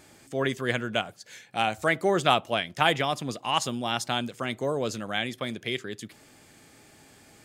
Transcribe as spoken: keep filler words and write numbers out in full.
forty-three hundred Ducks. Uh, Frank Gore's not playing. Ty Johnson was awesome last time that Frank Gore wasn't around. He's playing the Patriots, who